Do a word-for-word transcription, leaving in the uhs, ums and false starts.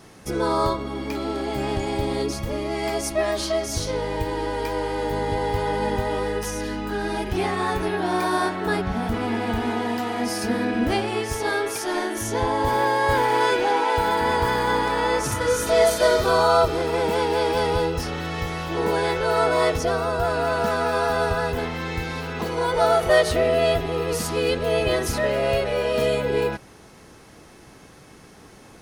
moment, this precious chance, I'd gather up my past and make some sense at last. This is the moment when all I've done, all of the dreaming, scheming and screaming